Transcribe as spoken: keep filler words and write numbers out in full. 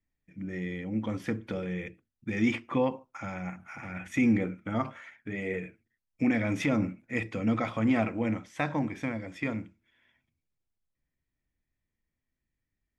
de un concepto de, de disco a, a single, ¿no? De una canción, esto, no cajonear. Bueno, saco aunque sea una canción.